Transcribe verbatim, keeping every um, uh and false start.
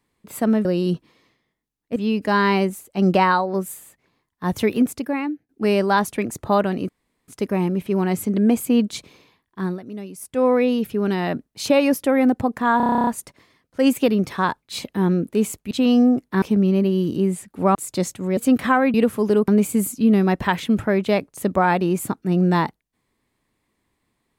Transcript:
some of the, if you guys and gals uh, through Instagram, we're Last Drinks Pod on Instagram. If you want to send a message, uh, let me know your story. If you want to share your story on the podcast, please get in touch. Um, this bridging uh, community is growing. It's just really, it's encouraged, beautiful little, and this is, you know, my passion project. Sobriety is something that